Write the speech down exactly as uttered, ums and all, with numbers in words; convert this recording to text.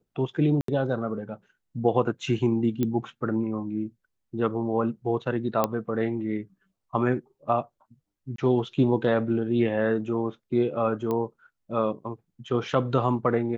तो उसके लिए मुझे क्या करना पड़ेगा, बहुत अच्छी हिंदी की बुक्स पढ़नी होंगी। जब हम वो बहुत सारी किताबें पढ़ेंगे, हमें अ, जो उसकी वोकेबलरी है, जो उसके अ, जो अ, जो शब्द हम पढ़ेंगे